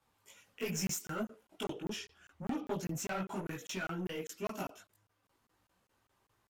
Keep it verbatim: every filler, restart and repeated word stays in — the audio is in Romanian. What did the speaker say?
Există, totuși, mult potențial comercial neexploatat.